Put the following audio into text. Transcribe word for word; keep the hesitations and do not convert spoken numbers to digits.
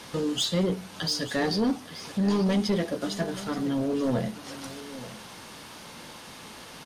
Com l'ocell a sa casa, ni molt menys era capaç d'agafar-ne un ouet.